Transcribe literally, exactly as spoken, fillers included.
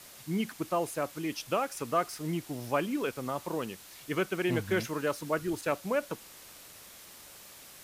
Ник пытался отвлечь Дакса, Дакс Нику ввалил это на Апроне, и в это время угу. Кэш вроде освободился от Мэтта,